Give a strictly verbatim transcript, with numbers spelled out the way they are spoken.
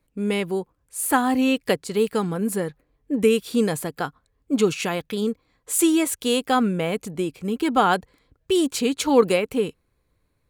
میں وہ سارے کچرے کا منظر دیکھ ہی نہ سکا جو شائقین سی ایس کے کا میچ دیکھنے کے بعد پیچھے چھوڑ گئے تھے۔